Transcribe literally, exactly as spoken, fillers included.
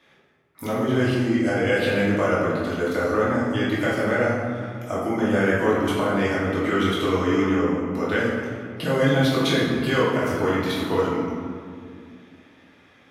Νομίζω έχει, έχει ανέβει πάρα πολύ τα τελευταία χρόνια, γιατί κάθε μέρα ακούμε για ρεκόρ που σπάνε, είχαμε το πιο ζεστό Ιούνιο ποτέ και ο Έλληνας το ξέρει και ο κάθε πολίτης του κόσμου.